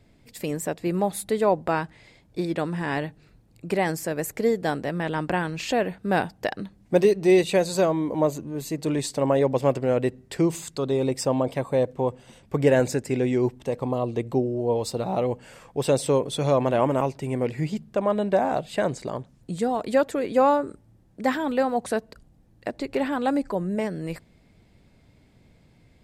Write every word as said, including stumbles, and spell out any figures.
Det finns att vi måste jobba i de här gränsöverskridande mellan branscher möten. Men det, det känns ju så om man sitter och lyssnar och man jobbar som entreprenör, det är tufft och det är liksom, man kanske är på, på gränsen till att ge upp, det kommer aldrig gå och sådär. Och, och sen så, så hör man det, ja men allting är möjligt. Hur hittar man den där känslan? Ja, jag tror, ja, det handlar om också att, jag tycker det handlar mycket om människor.